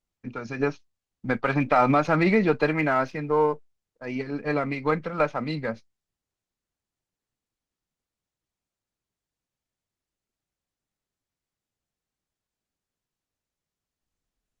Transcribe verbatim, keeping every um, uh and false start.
Entonces ellas me presentaban más amigas y yo terminaba siendo ahí el, el amigo entre las amigas.